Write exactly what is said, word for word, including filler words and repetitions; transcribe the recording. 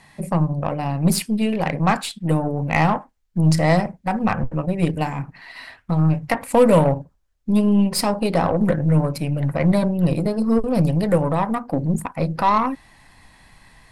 cái phần gọi là mix với lại match đồ quần áo, mình sẽ đánh mạnh vào cái việc là uh, cách phối đồ. Nhưng sau khi đã ổn định rồi thì mình phải nên nghĩ tới cái hướng là những cái đồ đó nó cũng phải có